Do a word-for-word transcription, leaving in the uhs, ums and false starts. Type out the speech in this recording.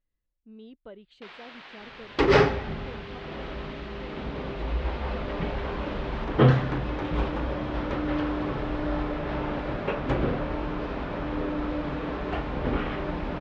मी परीक्षेचा विचार करतो.